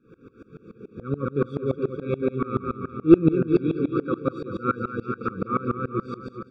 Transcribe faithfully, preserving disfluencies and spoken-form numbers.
É uma pessoa que tem uma imensa capacidade de trabalho,